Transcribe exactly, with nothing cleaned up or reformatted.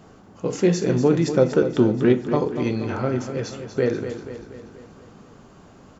Her face and body started to break out in hives as well.